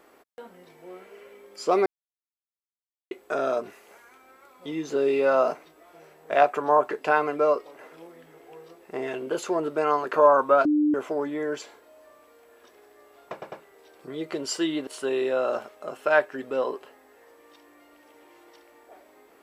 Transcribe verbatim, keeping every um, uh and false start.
Some uh, use a uh, aftermarket timing belt, and this one's been on the car about three or four years. And you can see it's a, uh, a factory belt.